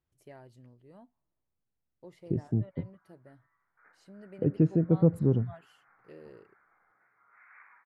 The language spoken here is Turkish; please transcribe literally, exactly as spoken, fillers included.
ihtiyacın oluyor. O şeyler de Kesinlikle. önemli tabii. Şimdi benim Ya bir kesinlikle toplantım katılıyorum. var. Ee,